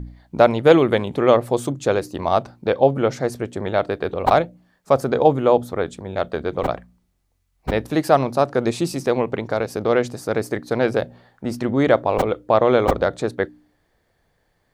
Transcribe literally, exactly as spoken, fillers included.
dar nivelul veniturilor a fost sub cel estimat de opt virgulă șaisprezece miliarde de dolari față de opt virgulă optsprezece miliarde de dolari. Netflix a anunțat că deși sistemul prin care se dorește să restricționeze distribuirea parolelor de acces pe